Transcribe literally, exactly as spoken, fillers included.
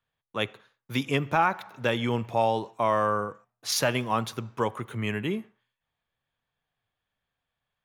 like the impact that you and Paul are setting onto the broker community